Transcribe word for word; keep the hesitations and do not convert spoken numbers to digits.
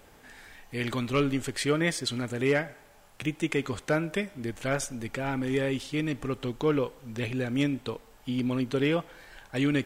El control de infecciones es una tarea crítica y constante. Detrás de cada medida de higiene, protocolo de aislamiento y monitoreo hay un